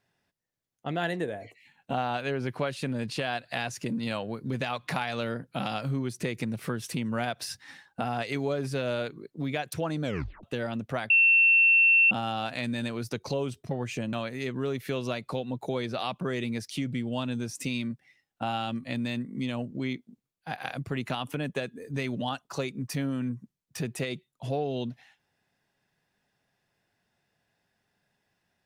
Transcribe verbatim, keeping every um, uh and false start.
I'm not into that. Uh, there was a question in the chat asking, you know, w- without Kyler, uh, who was taking the first team reps. Uh, it was, uh, we got twenty minutes there on the practice. Uh, and then it was the closed portion. No, it really feels like Colt McCoy is operating as Q B one of this team. Um, and then, you know, we, I, I'm pretty confident that they want Clayton Tune to take hold.